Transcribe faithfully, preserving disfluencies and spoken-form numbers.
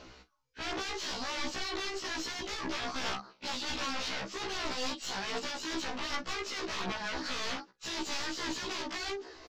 如果企业相关信息断掉后，必须到首次办理企业信息情况登记版的门行进行信息变更。